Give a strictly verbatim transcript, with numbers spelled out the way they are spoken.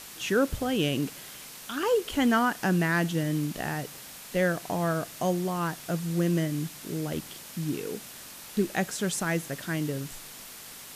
you're playing, I cannot imagine that there are a lot of women like you who exercise the kind of